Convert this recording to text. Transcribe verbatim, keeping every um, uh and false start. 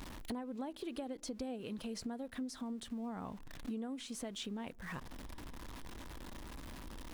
And I would like you to get it today in case Mother comes home tomorrow. You know she said she might, perhaps.